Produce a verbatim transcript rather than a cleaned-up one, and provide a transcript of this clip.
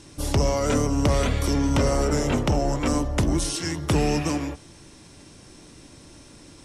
Fly like Aladdin on a pussy golden